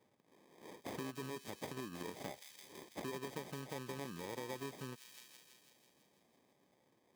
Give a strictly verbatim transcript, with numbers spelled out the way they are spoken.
세금을 갚기 위해서 지역에서 생산되는 여러 가지 생